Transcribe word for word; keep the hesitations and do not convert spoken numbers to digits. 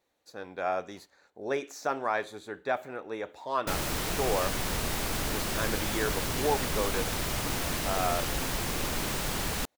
And uh, these late sunrises are definitely upon us, for sure, this time of the year before we go to uh,